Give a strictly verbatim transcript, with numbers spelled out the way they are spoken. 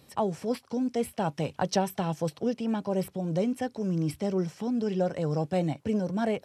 au fost contestate. Aceasta a fost ultima corespondență cu Ministerul Fondurilor Europene. Prin urmare,